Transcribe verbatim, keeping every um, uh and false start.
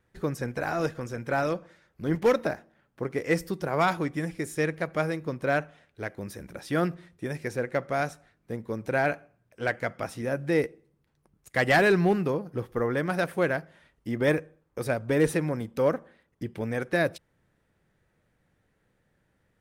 desconcentrado, desconcentrado, no importa, porque es tu trabajo y tienes que ser capaz de encontrar la concentración, tienes que ser capaz de encontrar la capacidad de callar el mundo, los problemas de afuera y ver, o sea, ver ese monitor y ponerte a